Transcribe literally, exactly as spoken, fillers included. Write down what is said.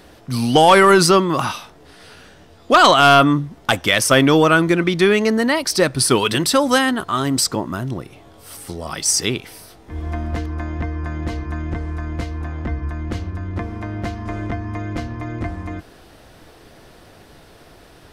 lawyerism. Well, um, I guess I know what I'm going to be doing in the next episode. Until then, I'm Scott Manley. Fly safe.